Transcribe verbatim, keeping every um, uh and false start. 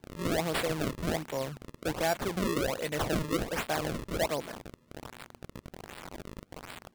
Jose Montfort, who captured Lugo in a San Luis Spanish settlement.